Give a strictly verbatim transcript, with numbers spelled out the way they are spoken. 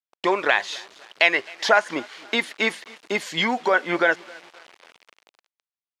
Don't rush. And uh, trust me, if if if you go, you're gonna